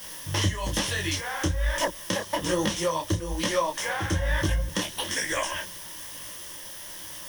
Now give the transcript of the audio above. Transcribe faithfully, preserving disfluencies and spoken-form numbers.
New York City. New York, New York. New York.